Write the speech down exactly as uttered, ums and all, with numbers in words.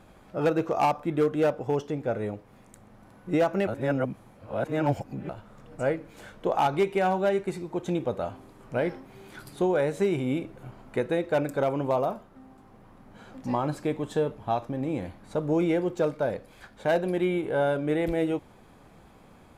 अगर देखो आपकी ड्यूटी आप होस्टिंग कर रहे हो, ये आपने राइट, तो आगे क्या होगा ये किसी को कुछ नहीं पता, राइट। सो ऐसे ही कहते हैं कर्ण करावन वाला मानस के कुछ हाथ में नहीं है, सब वही है, वो चलता है। शायद मेरी आ, मेरे में जो